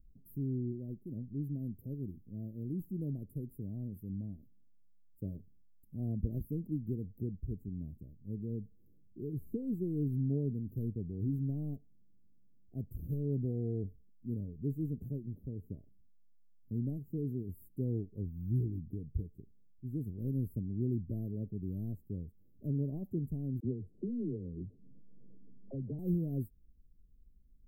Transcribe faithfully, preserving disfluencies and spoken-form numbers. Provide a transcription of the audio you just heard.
to, like, you know, lose my integrity. Uh, or at least, you know, my takes are honest than mine. So, um, but I think we get a good pitching matchup. A good, Scherzer is more than capable. He's not a terrible, you know, this isn't Clayton Kershaw. I mean, Max Scherzer is still a really good pitcher. He's just ran into some really bad luck with the Astros. And what oftentimes will see is a guy who has